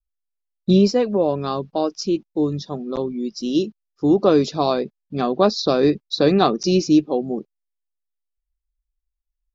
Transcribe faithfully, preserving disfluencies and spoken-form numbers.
意式和牛薄切半松露魚子、苦苣菜、牛骨髓、水牛芝士泡沫